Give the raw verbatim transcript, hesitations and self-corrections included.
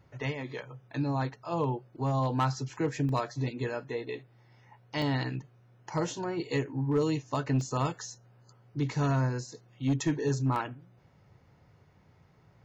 a day ago, and they're like, oh, well, my subscription box didn't get updated. And personally, it really fucking sucks, because YouTube is my